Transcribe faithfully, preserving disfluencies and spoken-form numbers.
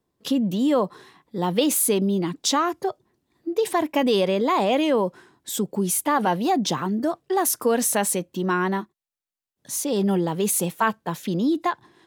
che Dio l'avesse minacciato di far cadere l'aereo su cui stava viaggiando la scorsa settimana. Se non l'avesse fatta finita,